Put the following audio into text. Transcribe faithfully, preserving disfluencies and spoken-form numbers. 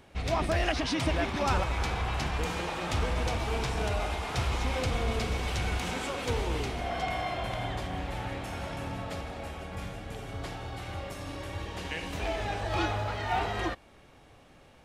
Raphaël a cherché cette victoire.